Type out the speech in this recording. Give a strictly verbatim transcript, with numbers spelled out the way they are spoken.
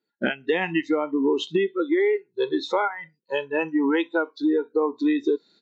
And then if you want to go sleep again, then it's fine. And then you wake up three o'clock, three thirty.